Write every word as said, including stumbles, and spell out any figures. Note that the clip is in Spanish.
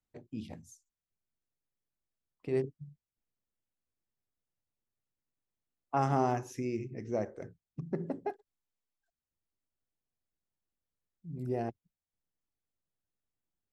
hijas. ¿Quieres? Ajá, sí, exacto. Ya.